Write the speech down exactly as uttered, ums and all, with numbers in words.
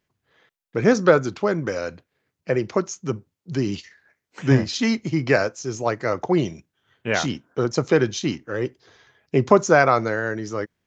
But his bed's a twin bed, and he puts the the the sheet he gets is like a queen yeah. sheet. It's a fitted sheet, right? And he puts that on there, and he's like,